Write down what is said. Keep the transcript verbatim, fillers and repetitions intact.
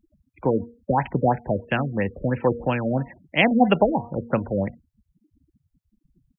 scored back-to-back touchdowns, made twenty-four twenty-one, and had the ball at some point.